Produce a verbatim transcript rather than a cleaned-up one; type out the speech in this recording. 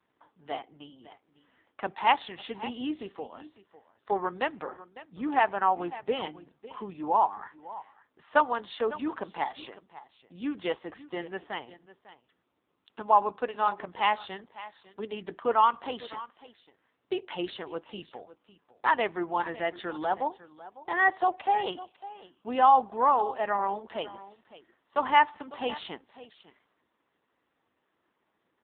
that need. Compassion should be easy for us. For remember, you haven't always been who you are. Someone showed you compassion. You just extend the same. And while we're putting on compassion, we need to put on patience. Be patient with people. Not everyone is at your level, and that's okay. We all grow at our own pace. So have some patience.